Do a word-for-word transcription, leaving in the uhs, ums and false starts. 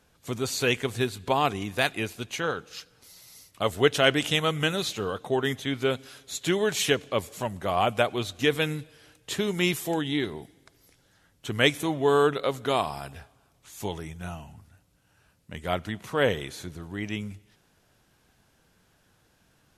for the sake of his body, that is the church, of which I became a minister according to the stewardship of from God that was given to me for you, to make the word of God fully known. May God be praised through the reading